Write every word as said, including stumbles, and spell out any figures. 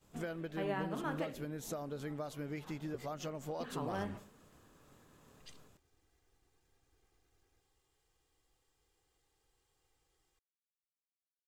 werden mit dem Bundesgesundheitsminister und deswegen war es mir wichtig, diese Veranstaltung vor Ort zu machen.